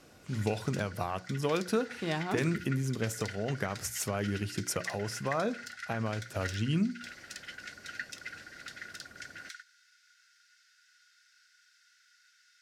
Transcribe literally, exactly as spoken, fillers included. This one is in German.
Wochen erwarten sollte. Ja. Denn in diesem Restaurant gab es zwei Gerichte zur Auswahl. Einmal Tagine